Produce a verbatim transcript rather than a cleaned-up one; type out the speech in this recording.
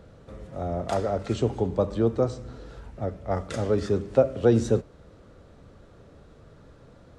a, a aquellos compatriotas a, a, a reinsertar, reinsertar